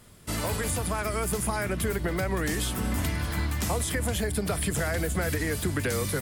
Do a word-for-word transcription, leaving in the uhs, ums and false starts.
Ook eens, dat waren Earth and Fire natuurlijk met Memories. Hans Schiffers heeft een dagje vrij en heeft mij de eer toebedeeld.